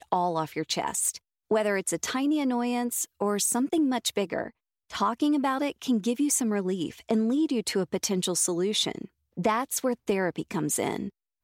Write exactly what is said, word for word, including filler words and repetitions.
all off your chest. Whether it's a tiny annoyance or something much bigger, talking about it can give you some relief and lead you to a potential solution. That's where therapy comes in.